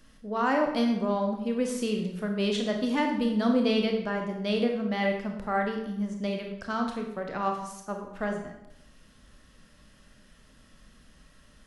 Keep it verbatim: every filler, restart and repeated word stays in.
While in Rome, he received information that he had been nominated by the Native American Party in his native country for the office of president.